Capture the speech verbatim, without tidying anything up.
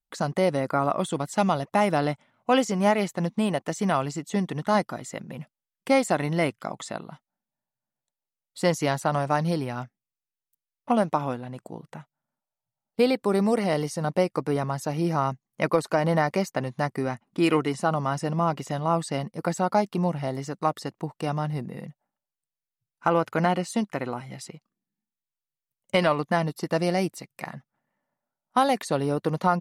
Oksan T V-gaala osuvat samalle päivälle, olisin järjestänyt niin, että sinä olisit syntynyt aikaisemmin. Keisarin leikkauksella. Sen sijaan sanoi vain hiljaa. Olen pahoillani, kulta. Lili puri murheellisena peikkopyjamansa hihaa, ja koska en enää kestänyt näkyä, kiiruhdin sanomaan sen maagisen lauseen, joka saa kaikki murheelliset lapset puhkeamaan hymyyn. Haluatko nähdä synttärilahjasi? En ollut nähnyt sitä vielä itsekään. Alex oli joutunut hankkimaan